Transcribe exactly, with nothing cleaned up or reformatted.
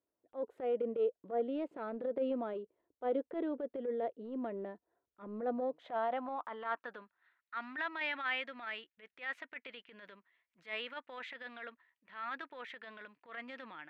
ഓക്സൈഡിന്റെ വലിയ സാന്ദ്രതയുമായി പരുക്ക രൂപത്തിലുള്ള ഈ മണ്ണ് അമ്ലമോ ക്ഷാരമോ അല്ലാത്തതും അമ്ലമയമായതുമായി വ്യത്യാസപ്പെട്ടിരിക്കുന്നതും ജൈവ പോഷകങ്ങളും ധാതുപോഷകങ്ങളും കുറഞ്ഞതുമാണ്.